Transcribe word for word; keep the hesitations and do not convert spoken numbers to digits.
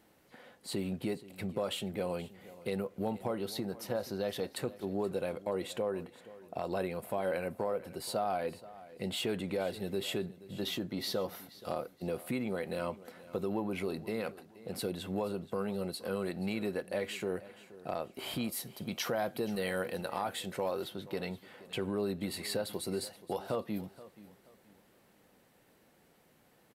So you can get combustion going. And one part you'll see in the test is actually I took the wood that I've already started uh, lighting on fire and I brought it to the side and showed you guys, you know, this should this should be self, uh, you know, feeding right now, but the wood was really damp, and so it just wasn't burning on its own. It needed that extra uh, heat to be trapped in there, and the oxygen draw this was getting to really be successful. So this will help you